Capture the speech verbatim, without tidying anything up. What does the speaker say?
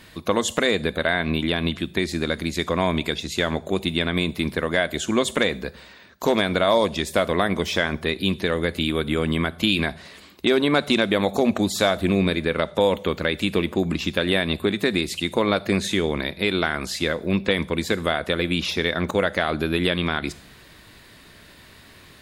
Lo spread, per anni, gli anni più tesi della crisi economica, ci siamo quotidianamente interrogati sullo spread. Come andrà oggi è stato l'angosciante interrogativo di ogni mattina. E ogni mattina abbiamo compulsato i numeri del rapporto tra i titoli pubblici italiani e quelli tedeschi con l'attenzione e l'ansia un tempo riservate alle viscere ancora calde degli animali.